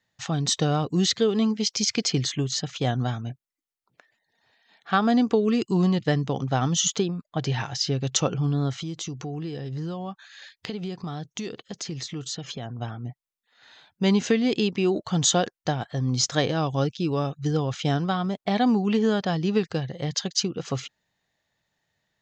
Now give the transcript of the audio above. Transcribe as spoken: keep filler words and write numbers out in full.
for en større udskrivning, hvis de skal tilslutte sig fjernvarme. Har man en bolig uden et vandbårent varmesystem, og det har ca. tolv fireogtyve boliger i Hvidovre, kan det virke meget dyrt at tilslutte sig fjernvarme. Men ifølge E B O Consult, der administrerer og rådgiver Hvidovre Fjernvarme, er der muligheder, der alligevel gør det attraktivt at få